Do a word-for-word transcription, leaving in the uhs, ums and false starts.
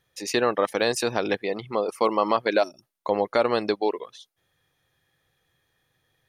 Se hicieron referencias al lesbianismo de forma más velada, como Carmen de Burgos.